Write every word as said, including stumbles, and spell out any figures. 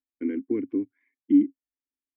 en el puerto y